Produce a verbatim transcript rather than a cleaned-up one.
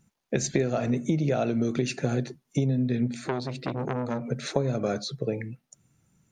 Es wäre eine ideale Möglichkeit, ihnen den vorsichtigen Umgang mit Feuer beizubringen.